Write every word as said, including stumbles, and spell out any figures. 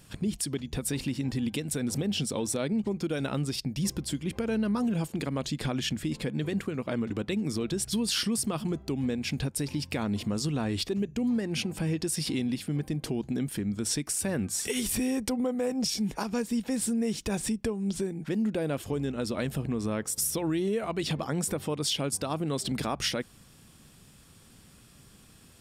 nichts über die tatsächliche Intelligenz eines Menschen aussagen und du deine Ansichten diesbezüglich bei deiner mangelhaften grammatikalischen Fähigkeiten eventuell noch einmal überdenken solltest, so ist Schlussmachen mit dummen Menschen tatsächlich gar nicht mal so leicht, denn mit dummen Menschen verhält es sich ähnlich wie mit den Toten im Film The Sixth Sense. Ich sehe dumme Menschen, aber sie wissen nicht, dass sie dumm sind. Wenn du deiner Freundin also einfach nur sagst, sorry, aber ich habe Angst davor, dass Charles Darwin aus dem Grab steigt,